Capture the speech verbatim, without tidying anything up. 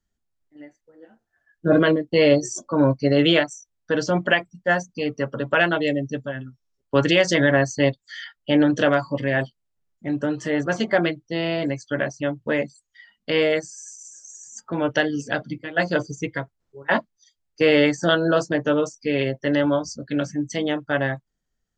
en la escuela, normalmente es como que de días, pero son prácticas que te preparan obviamente para lo que podrías llegar a hacer en un trabajo real. Entonces, básicamente la exploración, pues, es como tal aplicar la geofísica pura, que son los métodos que tenemos o que nos enseñan para